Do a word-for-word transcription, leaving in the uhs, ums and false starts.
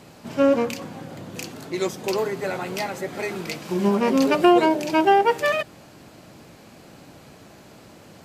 Y los colores de la mañana se prenden como